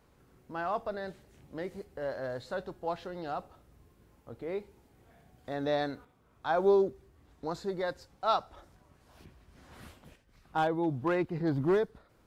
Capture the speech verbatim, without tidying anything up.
My opponent make uh, uh, start to posturing up, okay, and then I will, once he gets up, I will break his grip,